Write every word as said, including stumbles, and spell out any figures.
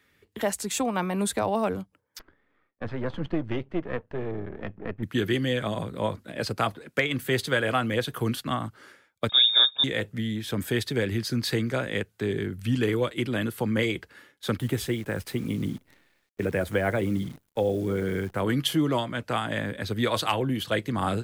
restriktioner, man nu skal overholde? Altså, jeg synes, det er vigtigt, at, øh, at, at vi bliver ved med, at, og, altså, der, bag en festival er der en masse kunstnere, og at vi som festival hele tiden tænker, at øh, vi laver et eller andet format, som de kan se deres ting ind i, eller deres værker ind i. Og øh, der er jo ingen tvivl om, at der er, altså, vi har også aflyst rigtig meget